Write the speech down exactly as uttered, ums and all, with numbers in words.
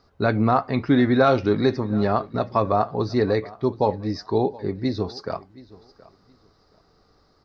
La gmina inclut les villages de Gletownia, Naprawa, Osielec, Toporzysko et Wysoka.